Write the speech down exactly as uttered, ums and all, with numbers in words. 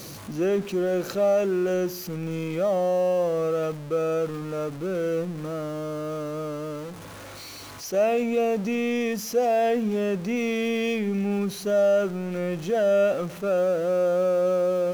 ذکر خلصنی یا رب بر لب من. سیدی سیدی موسی بن جعفر